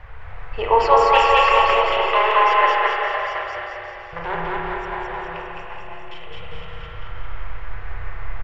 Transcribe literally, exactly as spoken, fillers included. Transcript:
He also speaks